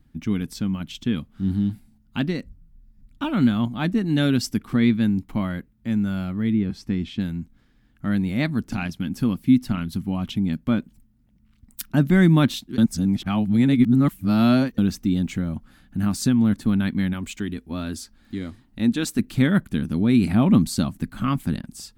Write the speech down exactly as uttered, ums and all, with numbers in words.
enjoyed it so much too. Mm-hmm. I did. I don't know. I didn't notice the Craven part in the radio station or in the advertisement until a few times of watching it, but I very much noticed the intro and how similar to A Nightmare on Elm Street it was. Yeah. And just the character, the way he held himself, the confidence.